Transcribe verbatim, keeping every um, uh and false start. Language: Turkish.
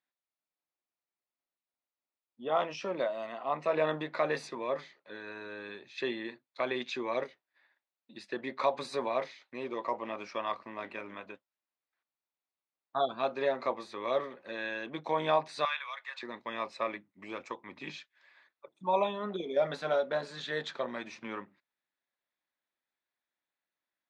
Yani şöyle, yani Antalya'nın bir kalesi var. Ee, şeyi, kale içi var. İşte bir kapısı var. Neydi o kapının adı, şu an aklımda gelmedi. Ha, Hadrian kapısı var. Ee, bir Konyaaltı sahili var. Gerçekten Konyaaltı sahili güzel, çok müthiş. Bizim Alanya'nın da öyle ya. Mesela ben sizi şeye çıkarmayı düşünüyorum.